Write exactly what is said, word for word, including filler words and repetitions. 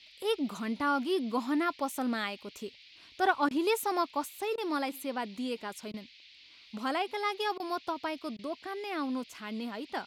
एक घन्टाअघि गहना पसलमा आएको थिएँ तर अहिलेसम्म कसैले मलाई सेवा दिएका छैनन्। भलाइका लागि अब म तपाईँको दोकान नै आउनु छाड्ने है त।